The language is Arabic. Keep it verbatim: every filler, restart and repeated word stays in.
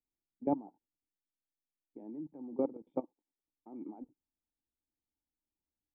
جامعة. يعني أنت مجرد شخص عن معلش